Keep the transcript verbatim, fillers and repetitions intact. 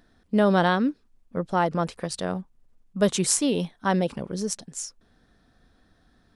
"No, madame," replied Monte Cristo, "but you see I make no resistance."